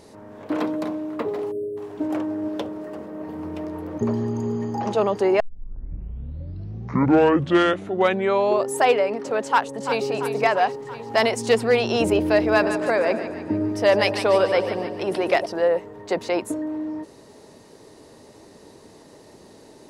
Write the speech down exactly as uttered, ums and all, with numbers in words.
John will do the Good idea. For when you're sailing, to attach the two sheets together, then it's just really easy for whoever's crewing to make sure that they can easily get to the jib sheets.